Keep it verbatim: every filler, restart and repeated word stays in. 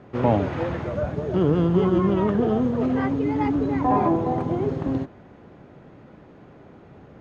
Bom.